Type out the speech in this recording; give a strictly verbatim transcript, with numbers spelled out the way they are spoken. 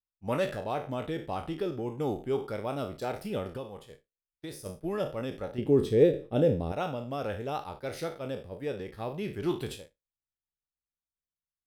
મને કબાટ માટે પાર્ટિકલ બોર્ડનો ઉપયોગ કરવાના વિચારથી અણગમો છે. તે સંપૂર્ણપણે પ્રતિકૂળ છે અને મારા મનમાં રહેલા આકર્ષક અને ભવ્ય દેખાવની વિરુદ્ધ છે.